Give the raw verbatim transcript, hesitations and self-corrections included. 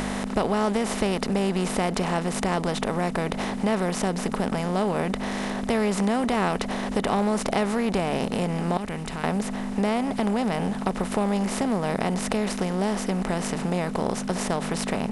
But while this fate may be said to have established a record never subsequently lowered, there is no doubt that almost every day in modern times, men and women are performing similar and scarcely less impressive miracles of self-restraint.